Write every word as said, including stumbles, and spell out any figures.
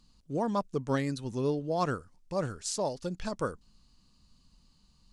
Warm up the brains with a little water, butter, salt, and pepper.